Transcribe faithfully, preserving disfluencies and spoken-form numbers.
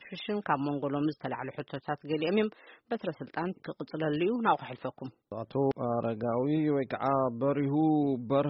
ሽሽን ካብ መንጎሎም ዝተላዕለ ሕቶታት ገሊኦም እዮም በትረ ስልጣን ክቅጽለልዩ ናው ክሕልፈኩም አቶ አረጋዊ ወይ ከዓ በሪሁ በር